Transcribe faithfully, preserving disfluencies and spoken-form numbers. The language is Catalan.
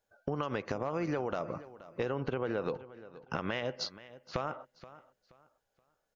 Un home cavava i llaurava, era un treballador. Amets fa